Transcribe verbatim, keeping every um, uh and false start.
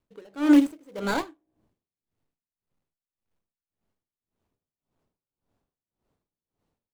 ¿Cómo me dijiste que se llamaba?